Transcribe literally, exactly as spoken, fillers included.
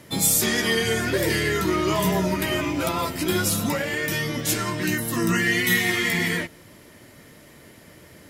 Sitting here alone in darkness, waiting to be free.